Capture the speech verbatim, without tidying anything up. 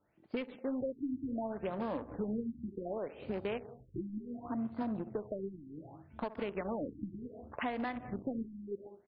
제공대 평균 나올 경우 금융 칠 개월 최대 삼천육백 달러, 커플의 경우 팔만 구천 달러